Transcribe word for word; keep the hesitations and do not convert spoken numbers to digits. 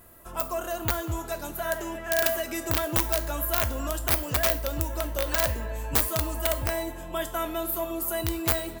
A correr mas nunca cansado, perseguido mas nunca cansado. Nós estamos dentro no controlado. Não somos alguém, mas também somos sem ninguém.